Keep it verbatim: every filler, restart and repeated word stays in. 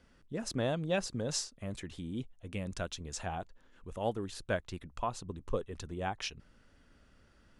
"Yes, ma'am, yes, miss," answered he, again touching his hat, with all the respect he could possibly put into the action.